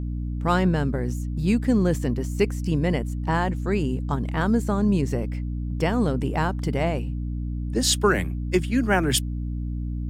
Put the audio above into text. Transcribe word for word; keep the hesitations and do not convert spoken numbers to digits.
Prime members, you can listen to sixty minutes ad-free on Amazon Music. Download the app today. This spring, if you'd rather